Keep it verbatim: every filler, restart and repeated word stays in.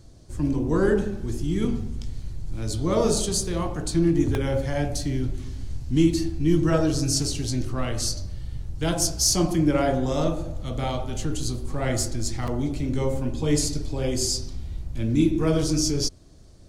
from the Word with you, as well as just the opportunity that I've had to meet new brothers and sisters in Christ. That's something that I love about the Churches of Christ, is how we can go from place to place and meet brothers and sisters